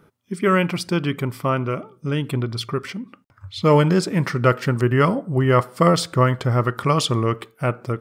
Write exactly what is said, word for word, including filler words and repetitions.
If you're interested, you can find a link in the description. So in this introduction video, we are first going to have a closer look at the